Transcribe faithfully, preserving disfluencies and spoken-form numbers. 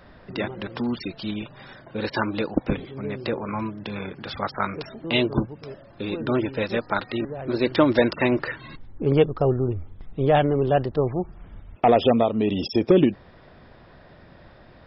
de tout ce qui ressemblait au P E L. On était au nombre de, de soixante. Un groupe et, dont je faisais partie, nous étions vingt-cinq. À la gendarmerie, c'était le